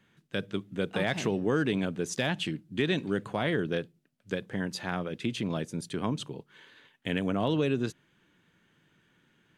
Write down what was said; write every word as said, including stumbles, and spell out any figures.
that the that the okay. actual wording of the statute didn't require that that parents have a teaching license to homeschool. And it went all the way to the